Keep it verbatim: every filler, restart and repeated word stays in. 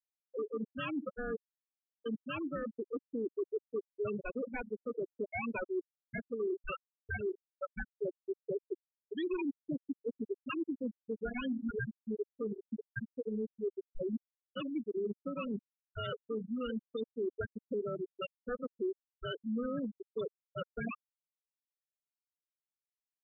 in terms of in terms of the issue with the when I don't have the figure to end, I will actually very effective discussion. Really important issue in terms of the design you have to do the actual nuclear design. Everybody, including uh, the U N Social Secretary of Services, uh, knows that uh, that